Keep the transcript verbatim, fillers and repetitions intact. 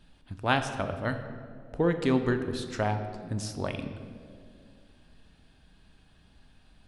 At last, however, poor Gilbert was trapped and slain.